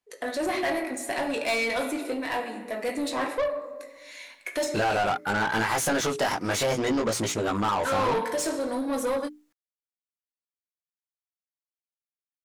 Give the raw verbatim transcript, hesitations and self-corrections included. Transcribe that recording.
انا مش عايزه احرقلك بس قوي، يعني قصدي الفيلم قوي، انت بجد مش عارفه؟ اكتشف. لا لا لا، انا انا حاسس انا شفت مشاهد منه بس مش مجمعه، اه، فاهم؟ اكتشفوا ان هم ظابط